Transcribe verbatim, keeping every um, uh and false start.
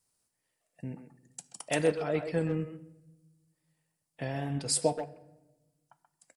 an edit icon, and a swap